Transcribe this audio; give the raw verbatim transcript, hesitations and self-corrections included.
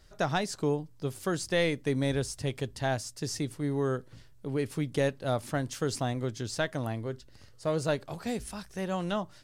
At the high school, the first day, they made us take a test to see if we were, if we'd get uh, French first language or second language. So I was like, okay, fuck, they don't know.